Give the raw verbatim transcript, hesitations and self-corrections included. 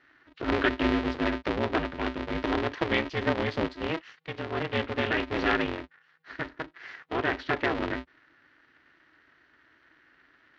तो वो कंटिन्यू उसमें है, तो वो गलत बात हो गई। तो हमें तो मेन चीज़ है वही सोचनी है कि जो हमारी डे टू डे लाइफ में जा रही है और एक्स्ट्रा क्या बोले।